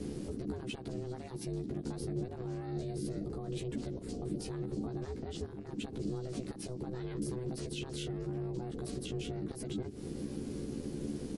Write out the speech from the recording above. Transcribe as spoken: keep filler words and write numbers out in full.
Dokonam przynajmniej wariacje niektórych pasek. Wiadomo, że jest około dziesięć typów oficjalnych układanek. Też na, na przykład modyfikacja układania samego Switcha trzy. Możemy układać go Switch trzy klasyczny.